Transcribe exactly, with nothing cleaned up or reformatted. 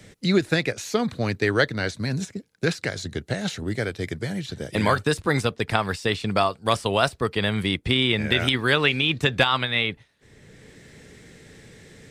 You would think at some point they recognized, man, this this guy's a good passer. We got to take advantage of that. And, Mark, know? this brings up the conversation about Russell Westbrook and M V P, and yeah. did he really need to dominate